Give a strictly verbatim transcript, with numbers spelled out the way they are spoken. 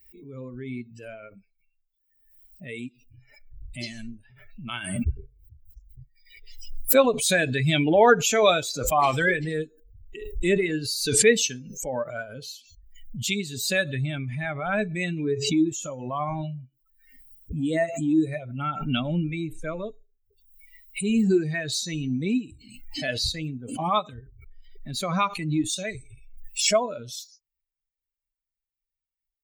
We'll read uh, eight and nine. Philip said to him, Lord, show us the Father, and it, it is sufficient for us. Jesus said to him, Have I been with you so long, yet you have not known me, Philip? He who has seen me has seen the Father. And so how can you say, Show us